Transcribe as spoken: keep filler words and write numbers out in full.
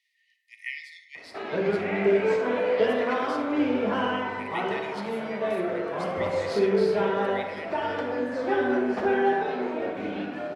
It has always